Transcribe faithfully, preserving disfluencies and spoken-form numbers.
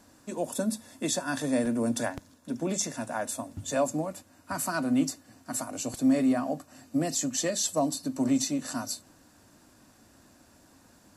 Die ochtend is ze aangereden door een trein. De politie gaat uit van zelfmoord. Haar vader niet. Haar vader zocht de media op. Met succes, want de politie gaat